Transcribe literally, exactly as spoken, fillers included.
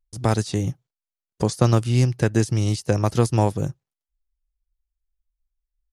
bardziej. Postanowiłem tedy zmienić temat rozmowy.